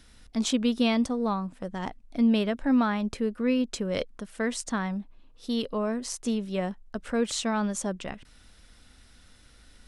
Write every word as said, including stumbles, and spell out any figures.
and she began to long for that, and made up her mind to agree to it the first time he or Stevia approached her on the subject.